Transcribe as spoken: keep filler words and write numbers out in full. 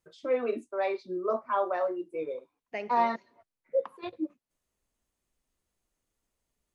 true inspiration. Look how well you're doing. Thank you. Um,